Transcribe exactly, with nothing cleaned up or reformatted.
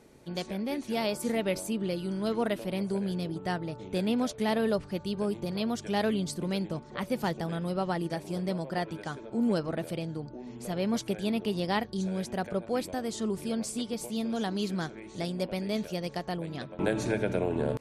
La independencia es irreversible y un nuevo referéndum inevitable. Tenemos claro el objetivo y tenemos claro el instrumento. Hace falta una nueva validación democrática, un nuevo referéndum. Sabemos que tiene que llegar y nuestra propuesta de solución sigue siendo la misma, la independencia de Cataluña.